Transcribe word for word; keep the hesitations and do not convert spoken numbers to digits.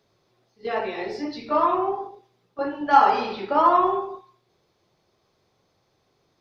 指甲点还是鞠躬，温到一鞠躬。